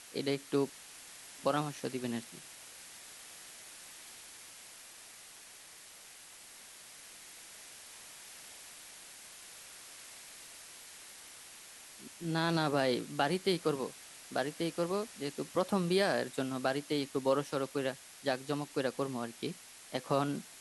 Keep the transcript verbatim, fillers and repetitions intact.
এটা একটু পরামর্শ দিবেন আর কি। না না ভাই, বাড়িতেই করব, বাড়িতেই করব, যেহেতু প্রথম বিয়া এর জন্য বাড়িতেই একটু বড় সড়ো কইরা জাঁকজমক কইরা করবো আর কি। এখন